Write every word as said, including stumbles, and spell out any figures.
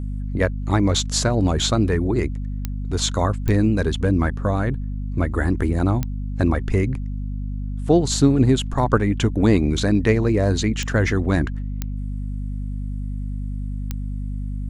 Yet I must sell my Sunday wig, the scarf pin that has been my pride, my grand piano, and my pig. Full soon his property took wings, and daily as each treasure went,